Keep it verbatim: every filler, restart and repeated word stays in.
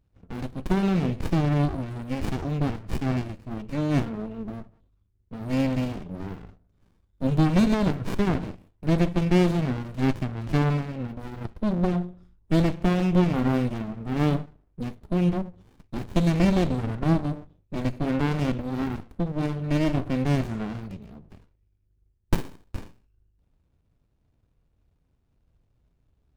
Walikutana na mchoro unaonyesha umbo la mshale likiwa juu ya maumbo mawili bora. Umbo lile la mshale lilipendeza na rangi ya manjano na duara kubwa lilipambwa na rangi ya bluu nyekundu, lakini lile duara dogo lilikuwa ndani ya duara kubwa lililopendeza na rangi nyeupe.